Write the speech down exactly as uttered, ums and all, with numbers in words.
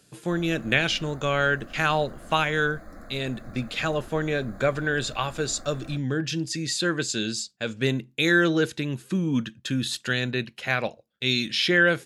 California National Guard, CAL FIRE, and the California Governor's Office of Emergency Services have been airlifting food to stranded cattle. A sheriff